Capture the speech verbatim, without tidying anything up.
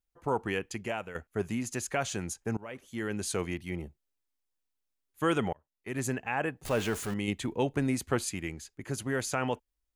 appropriate to gather for these discussions than right here in the Soviet Union. Furthermore, it is an added pleasure for me to open these proceedings because we are simultaneously